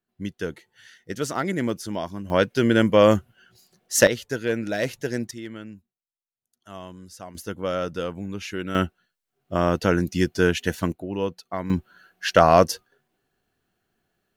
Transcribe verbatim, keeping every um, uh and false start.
Mittag etwas angenehmer zu machen. Heute mit ein paar seichteren, leichteren Themen. Am Samstag war ja der wunderschöne, äh, talentierte Stefan Godot am Start.